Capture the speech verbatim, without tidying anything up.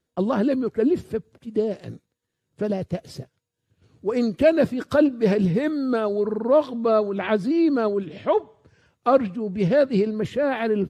الله لم يكلفها ابتداء فلا تأسى. وإن كان في قلبها الهمة والرغبة والعزيمة والحب، أرجو بهذه المشاعر